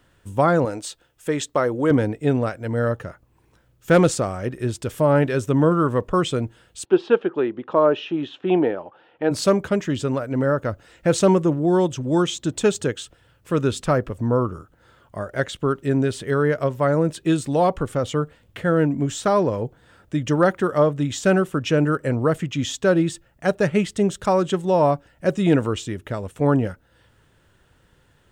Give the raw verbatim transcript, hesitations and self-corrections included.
violence faced by women in Latin America. Femicide is defined as the murder of a person specifically because she's female, and some countries in Latin America have some of the world's worst statistics for this type of murder. Our expert in this area of violence is law professor Karen Musallo, the director of the Center for Gender and Refugee Studies at the Hastings College of Law at the University of California.